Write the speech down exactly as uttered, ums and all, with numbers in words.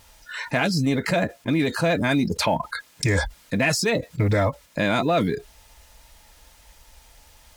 Hey, I just need a cut. I need a cut and I need to talk. Yeah. And that's it. No doubt. And I love it.